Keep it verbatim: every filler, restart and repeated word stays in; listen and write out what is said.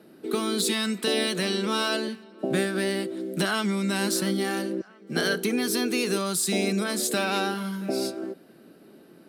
Consciente del mal, bebé, dame una señal. Nada tiene sentido si no estás.